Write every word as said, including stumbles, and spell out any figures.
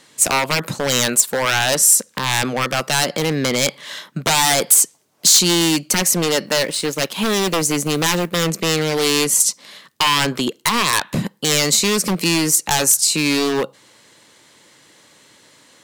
all of our plans for us. Uh, more about that in a minute. But she texted me that there, she was like, hey, there's these new magic bands being released on the app. And she was confused as to